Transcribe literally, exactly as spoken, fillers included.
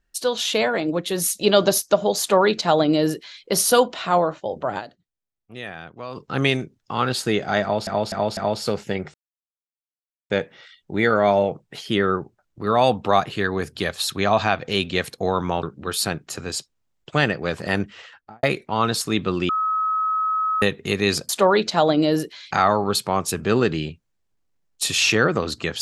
still sharing, which is, you know, this, the whole storytelling is, is so powerful, Brad. Yeah. Well, I mean, honestly, I also, also, also, also think that we are all here. We're all brought here with gifts. We all have a gift or more we're sent to this planet with. And I honestly believe that it is storytelling is our responsibility to share those gifts